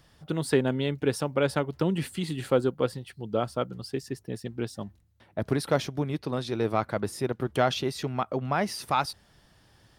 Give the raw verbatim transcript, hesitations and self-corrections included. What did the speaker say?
Eu não sei, na minha impressão parece algo tão difícil de fazer o paciente mudar, sabe? Não sei se vocês têm essa impressão. É por isso que eu acho bonito o lance de elevar a cabeceira, porque eu acho esse o, ma- o mais fácil